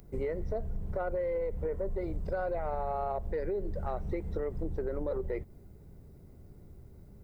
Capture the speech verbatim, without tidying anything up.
care prevede intrarea pe rând a sectorilor în funcție de numărul de